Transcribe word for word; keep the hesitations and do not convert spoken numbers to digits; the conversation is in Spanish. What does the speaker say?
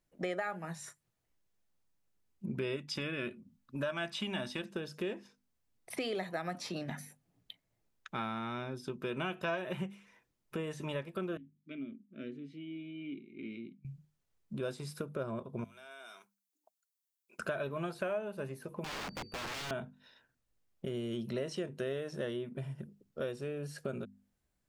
de damas. Ve, chévere. Dama china, ¿cierto? ¿Es que es? Sí, las damas chinas. Ah, súper. No, acá, pues mira que cuando, bueno, a veces sí, eh, yo asisto pues, a como una, ca- algunos sábados asisto como tipo a una eh, iglesia, entonces ahí a veces cuando